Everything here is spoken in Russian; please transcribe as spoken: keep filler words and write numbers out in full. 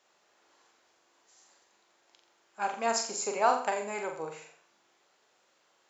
армянский сериал тайная любовь